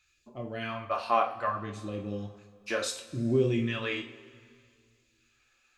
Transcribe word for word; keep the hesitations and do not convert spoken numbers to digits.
around the hot garbage label just willy nilly.